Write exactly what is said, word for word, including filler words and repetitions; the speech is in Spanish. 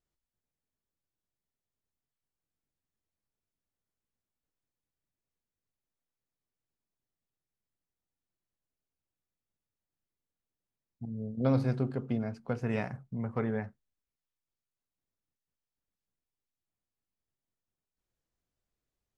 Mm, No, no sé, ¿tú qué opinas? ¿Cuál sería mejor idea?